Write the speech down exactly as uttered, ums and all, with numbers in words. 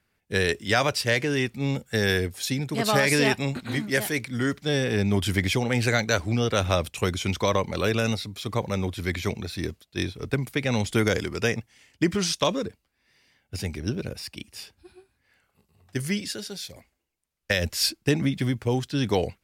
Uh, jeg var tagget i den. Uh, Signe, du jeg var tagget også, ja. i den. Vi, jeg fik løbende notifikationer. Hver eneste gang, der er hundrede, der har trykket synes godt om, eller et eller andet, så, så kommer der en notifikation, der siger det. Og dem fik jeg nogle stykker i løbet af dagen. Lige pludselig stoppede det. Og så tænkte jeg, jeg ved, hvad der er sket. Det viser sig så, at den video, vi postede i går,